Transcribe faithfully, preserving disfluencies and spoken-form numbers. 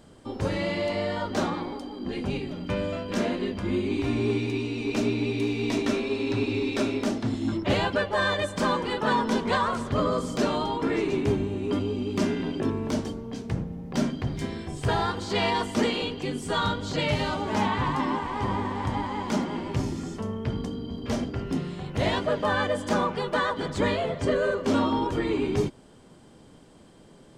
Well, on the hill, let it be. Everybody's talking about the gospel story. Some shall sink and some shall rise. Everybody's talking about the train to glory.